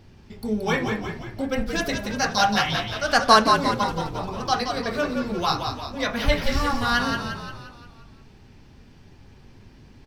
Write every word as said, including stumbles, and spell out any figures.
กูเว้ยกูเป็นเพื่อนติดตั้งแต่ตอนไหนตั้งแต่ตอนตอนตอนตอนมึงแล้วตอนนี้กูยังเป็นเพื่อนมึงอยู่อ่ะมึงอย่าไปให้ค่ามัน